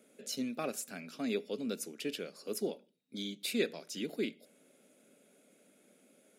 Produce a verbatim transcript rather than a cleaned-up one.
亲巴勒斯坦抗议活动的组织者合作，以确保集会